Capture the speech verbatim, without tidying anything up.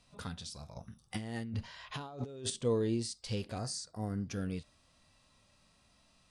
conscious level, and how those stories take us on journeys